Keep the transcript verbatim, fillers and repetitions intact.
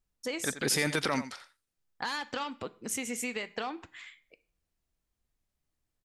¿Sí? El El presidente presidente Trump. Trump. Ah, Trump. Sí, sí, sí, de Trump.